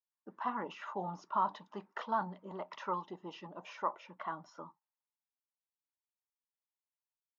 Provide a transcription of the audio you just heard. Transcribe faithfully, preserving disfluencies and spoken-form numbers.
The parish forms part of the Clun electoral division of Shropshire Council.